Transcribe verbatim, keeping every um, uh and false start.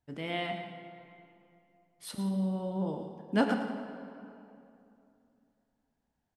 で、そう、なんか